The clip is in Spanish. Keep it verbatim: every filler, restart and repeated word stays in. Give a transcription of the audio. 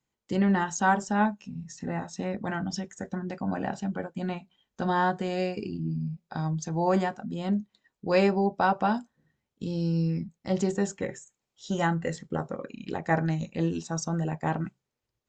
Tiene una salsa que se le hace, bueno, no sé exactamente cómo le hacen, pero tiene tomate y am, cebolla también, huevo, papa. Y el chiste es que es gigante ese plato y la carne, el sazón de la carne.